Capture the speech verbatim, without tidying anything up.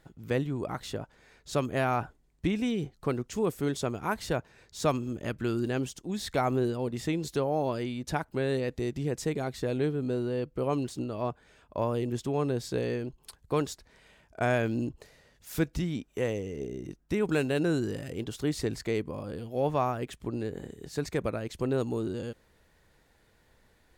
value-aktier, som er billige, konjunkturfølsomme aktier, som er blevet nærmest udskammet over de seneste år i takt med, at de her tech-aktier er løbet med berømmelsen og, og investorernes øh, gunst. Um, fordi øh, det er jo blandt andet uh, industriselskaber, råvareselskaber, der er eksponeret mod øh,